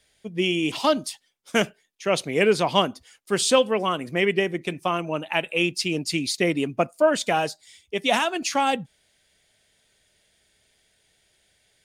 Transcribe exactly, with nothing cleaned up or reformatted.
the hunt, trust me, it is a hunt for silver linings. Maybe David can find one at A T and T Stadium. But first, guys, if you haven't tried